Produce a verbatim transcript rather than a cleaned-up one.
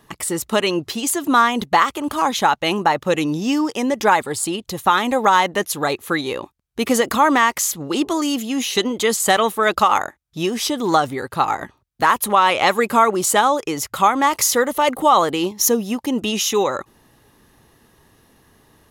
is putting peace of mind back in car shopping by putting you in the driver's seat to find a ride that's right for you. Because at CarMax, we believe you shouldn't just settle for a car. You should love your car. That's why every car we sell is CarMax certified quality, so you can be sure.